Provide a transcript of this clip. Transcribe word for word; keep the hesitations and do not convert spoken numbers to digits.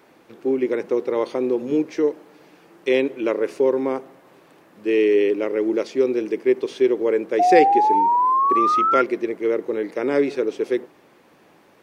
Pública han estado trabajando mucho en la reforma de la regulación del decreto cero cuarenta y seis, que es el principal que tiene que ver con el cannabis, a los efectos